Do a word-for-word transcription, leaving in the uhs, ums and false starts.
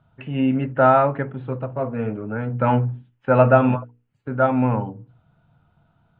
que imitar o que a pessoa está fazendo, né? Então, se ela dá a mão, você dá a mão.